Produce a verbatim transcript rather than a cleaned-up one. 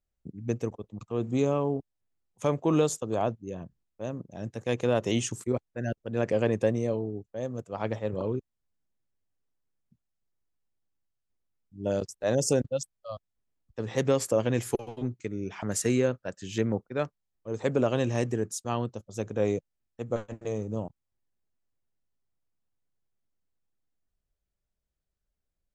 البنت اللي كنت مرتبط بيها و- وفاهم كله يا اسطى بيعدي يعني. فاهم يعني انت كده كده هتعيش، وفي واحد تاني هتغني لك اغاني تانية، وفاهم هتبقى حاجه حلوه قوي. لا يا اسطى، يعني مثلا انت يا اسطى، انت بتحب يا اسطى اغاني الفونك الحماسيه بتاعت الجيم وكده، ولا بتحب الاغاني الهاديه اللي تسمعها وانت في مزاج رايق؟ بتحب اغاني نوع؟